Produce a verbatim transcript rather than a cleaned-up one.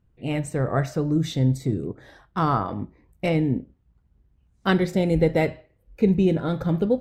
answer or solution to, um, and understanding that that can be an uncomfortable